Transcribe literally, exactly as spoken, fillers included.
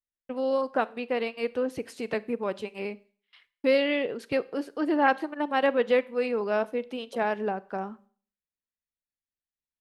वो कम भी करेंगे तो सिक्सटी तक भी पहुंचेंगे। फिर उसके उस उस हिसाब से मतलब हमारा बजट वही होगा फिर तीन चार लाख का।